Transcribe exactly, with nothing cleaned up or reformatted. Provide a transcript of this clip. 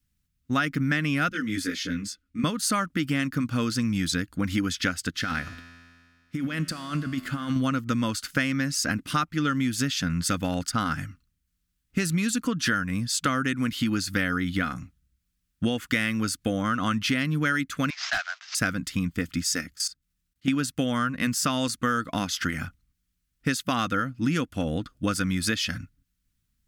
Like many other musicians, Mozart began composing music when he was just a child. He went on to become one of the most famous and popular musicians of all time. His musical journey started when he was very young. Wolfgang was born on January twenty-seventh, seventeen fifty-six. He was born in Salzburg, Austria. His father, Leopold, was a musician.